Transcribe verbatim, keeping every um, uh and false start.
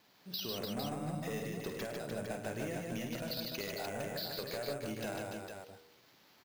Su hermano Eddie tocaba la batería mientras que Alex tocaba guitarra.